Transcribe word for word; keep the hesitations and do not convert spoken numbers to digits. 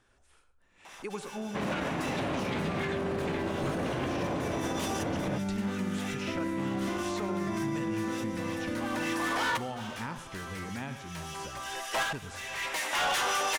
It was only continues to shut in so many humans long after they imagine themselves to this.